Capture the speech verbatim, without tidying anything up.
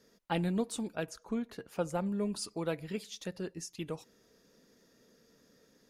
Eine Nutzung als Kult-, Versammlungs- oder Gerichtsstätte ist jedoch